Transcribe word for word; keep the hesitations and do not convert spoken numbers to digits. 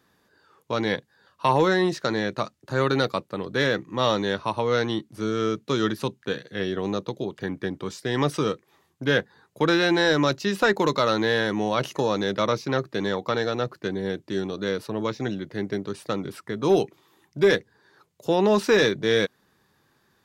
はね、母親にしかね、た頼れなかったので、まあね、母親にずっと寄り添って、えー、いろんなとこを転々としています。で、これでね、まあ小さい頃からね、もうアキコはね、だらしなくてね、お金がなくてね、っていうので、その場しのぎで転々としてたんですけど、で、このせいで、